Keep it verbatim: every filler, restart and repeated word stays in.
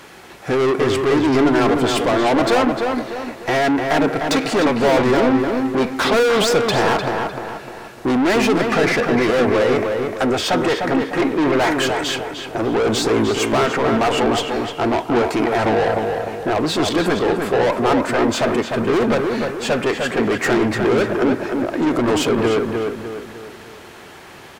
who is breathing in and out of a spirometer, and at a particular volume, we close the tap, we measure the pressure in the airway, and the subject completely relaxes. In other words, the respiratory muscles are not working at all. Now, this is difficult for an untrained subject to do, but subjects can be trained to do it, and you can also do it